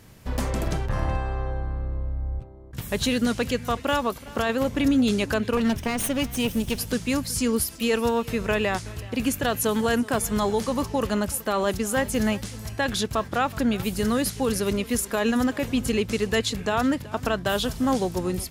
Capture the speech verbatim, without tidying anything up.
Очередной пакет поправок в правила применения контрольно-кассовой техники вступил в силу с первого февраля. Регистрация онлайн-касс в налоговых органах стала обязательной. Также поправками введено использование фискального накопителя и передача данных о продажах в налоговую инспекцию.